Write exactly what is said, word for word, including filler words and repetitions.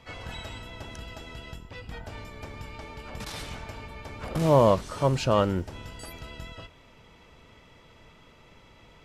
Oh, komm schon.